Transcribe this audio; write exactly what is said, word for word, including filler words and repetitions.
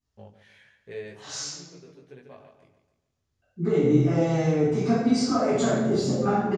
Eh, fuggi S- ovunque da tutte le parti. Vedi, eh, ti capisco, e cioè, se- ma